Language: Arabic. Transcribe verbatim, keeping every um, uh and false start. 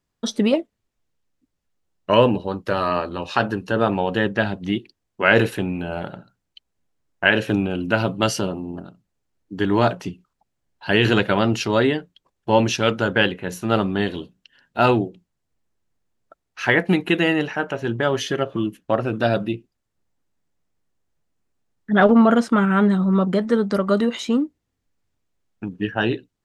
مش تبيع. اه، ما هو انت لو حد متابع مواضيع الذهب دي وعرف ان عارف ان الذهب مثلا دلوقتي هيغلى كمان شوية، فهو مش هيرضى يبيع لك، هيستنى لما يغلى او حاجات من كده، يعني الحاجة بتاعت البيع والشراء في في حوارات الذهب دي. انا اول مره اسمع عنها، هما بجد للدرجه دي وحشين؟ دي حقيقة.